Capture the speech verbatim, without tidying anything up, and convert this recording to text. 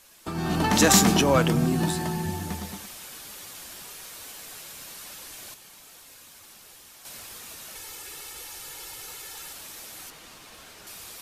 Just enjoy the music.